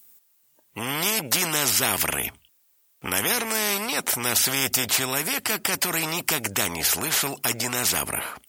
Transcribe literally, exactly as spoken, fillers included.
Не динозавры. Наверное, нет на свете человека, который никогда не слышал о динозаврах.